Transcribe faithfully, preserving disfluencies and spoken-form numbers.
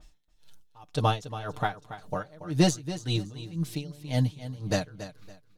Optimize chiropractic, where every visit leaves leaving feeling and healing better.